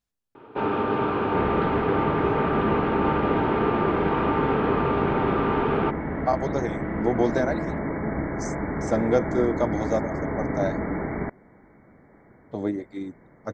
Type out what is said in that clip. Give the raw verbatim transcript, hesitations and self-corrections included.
हाँ वो तो है ही। वो बोलते हैं ना कि स- संगत का बहुत ज्यादा असर पड़ता है। तो वही है कि